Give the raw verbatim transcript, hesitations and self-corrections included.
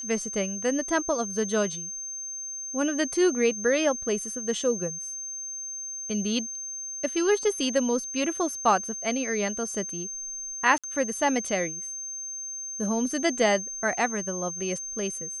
visiting than the temple of Zojoji, one of the two great burial places of the shoguns. Indeed, if you wish to see the most beautiful spots of any Oriental city, ask for the cemeteries. The homes of the dead are ever the loveliest places.